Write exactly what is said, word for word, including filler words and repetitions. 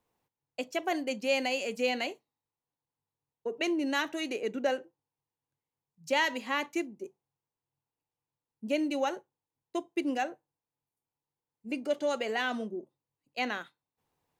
e capanɗe jeenayi e jeenayi o ɓenni naatoyde e dudal jaaɓi haa tirde ngendiwal toppitngal liggotooɓe laamu ngu ena